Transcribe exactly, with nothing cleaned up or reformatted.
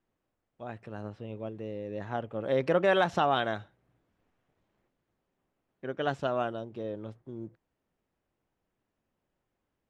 Buah, es que las dos son igual de, de hardcore. Eh, creo que la sabana. Creo que la sabana, aunque no. mm,